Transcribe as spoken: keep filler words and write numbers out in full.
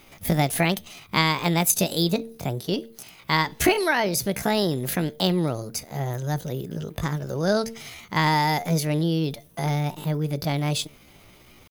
for that, Frank. Uh, and that's to Eden. Thank you. Uh, Primrose McLean from Emerald, a lovely little part of the world, uh, has renewed uh, with a donation